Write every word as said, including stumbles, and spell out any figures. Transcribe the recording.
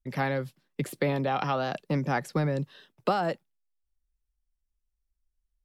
and kind of expand out how that impacts women. But